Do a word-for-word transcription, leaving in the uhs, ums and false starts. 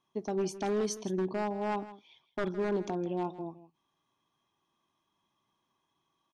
eta biztanlez trinkoagoa, orduan eta beroagoa.